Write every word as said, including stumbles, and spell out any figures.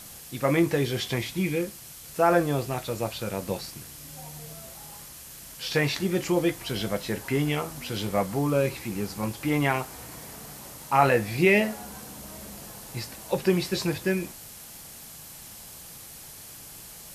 I pamiętaj, że szczęśliwy wcale nie oznacza zawsze radosny. Szczęśliwy człowiek przeżywa cierpienia, przeżywa bóle, chwile zwątpienia, ale wie, jest optymistyczny w tym,